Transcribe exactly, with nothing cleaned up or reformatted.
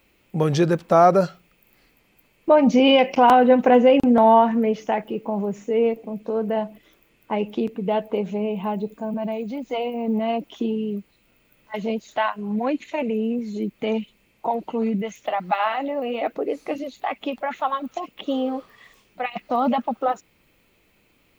Bom dia, deputada. Bom dia, Cláudia. É um prazer enorme estar aqui com você, com toda a equipe da T V e Rádio Câmara, e dizer, né, que a gente está muito feliz de ter concluído esse trabalho, e é por isso que a gente está aqui para falar um pouquinho para toda a população